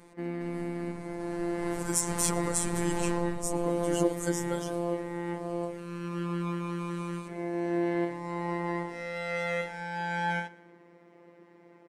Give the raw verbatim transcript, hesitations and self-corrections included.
Description maçonnique, sont comme toujours très imagées.